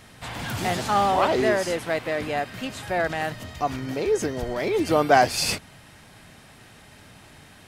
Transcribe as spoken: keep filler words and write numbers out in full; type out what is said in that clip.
And oh, Christ. There it is right there. Yeah, Peach Fair, man. Amazing range on that.